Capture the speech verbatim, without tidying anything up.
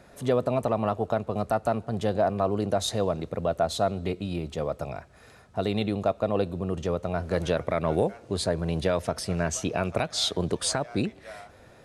Jawa Tengah telah melakukan pengetatan penjagaan lalu lintas hewan di perbatasan D I Y Jawa Tengah. Hal ini diungkapkan oleh Gubernur Jawa Tengah Ganjar Pranowo usai meninjau vaksinasi antraks untuk sapi